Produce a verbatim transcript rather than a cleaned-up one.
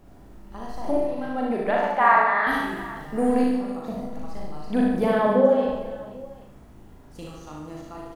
พรุ่งนี้มันวันหยุดราชการนะดูดิหยุดยาวด้วย